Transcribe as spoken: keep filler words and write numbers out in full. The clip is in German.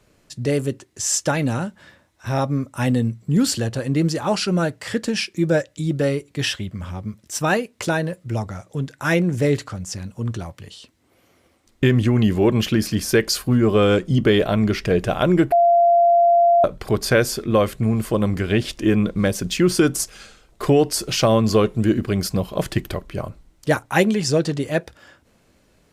David Steiner haben einen Newsletter, in dem sie auch schon mal kritisch über eBay geschrieben haben. Zwei kleine Blogger und ein Weltkonzern. Unglaublich. Im Juni wurden schließlich sechs frühere eBay-Angestellte angeklagt. Der Prozess läuft nun vor einem Gericht in Massachusetts. Kurz schauen sollten wir übrigens noch auf TikTok, Björn. Ja, eigentlich sollte die App